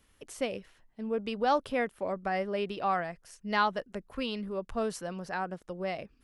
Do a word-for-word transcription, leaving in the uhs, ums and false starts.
It's safe, and would be well cared for by Lady Aurex, now that the queen who opposed them was out of the way.